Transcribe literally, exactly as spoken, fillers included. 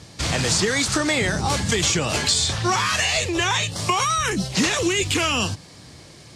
and the series premiere of Fish Hooks. Friday night fun! Here we come!